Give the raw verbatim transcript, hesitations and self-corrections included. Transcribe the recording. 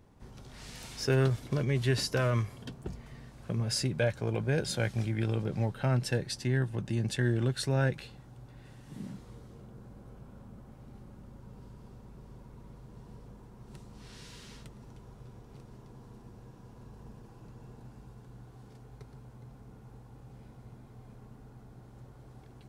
So let me just um, put my seat back a little bit so I can give you a little bit more context here of what the interior looks like.